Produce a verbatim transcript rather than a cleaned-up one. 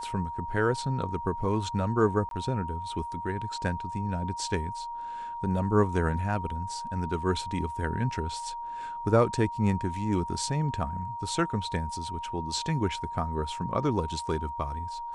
results from a comparison of the proposed number of representatives with the great extent of the United States, the number of their inhabitants, and the diversity of their interests, without taking into view at the same time the circumstances which will distinguish the Congress from other legislative bodies,